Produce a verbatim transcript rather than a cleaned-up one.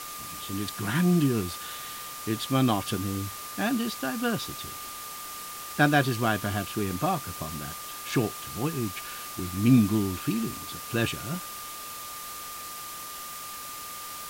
It's in its grandeurs, its monotony, and its diversity. And that is why perhaps we embark upon that short voyage with mingled feelings of pleasure